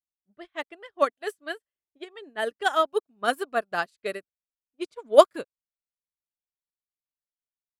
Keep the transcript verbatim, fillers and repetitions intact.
بہٕ ہیٚکہٕ نہٕ ہوٹلس منٛز ییمہ نلکہٕ آبک مزٕ برداشت کٔرتھ، یہ چھ ووکھٕ۔